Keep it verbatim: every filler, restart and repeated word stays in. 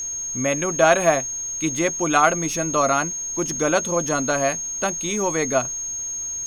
ਮੈਨੂੰ ਡਰ ਹੈ ਕਿ ਜੇ ਪੁਲਾੜ ਮਿਸ਼ਨ ਦੌਰਾਨ ਕੁਝ ਗਲਤ ਹੋ ਜਾਂਦਾ ਹੈ ਤਾਂ ਕੀ ਹੋਵੇਗਾ।